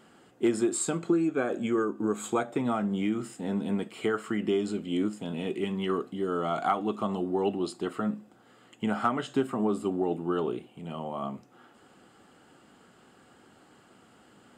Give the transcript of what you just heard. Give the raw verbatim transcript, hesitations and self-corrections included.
Is it simply that you're reflecting on youth and in, in the carefree days of youth, and in your your uh, outlook on the world was different? You know, how much different was the world really? You know, um,